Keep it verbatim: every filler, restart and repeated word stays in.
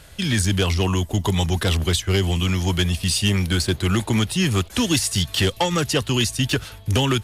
Les hébergeurs locaux comme en Bocage-Bressuire vont de nouveau bénéficier de cette locomotive touristique. En matière touristique, dans le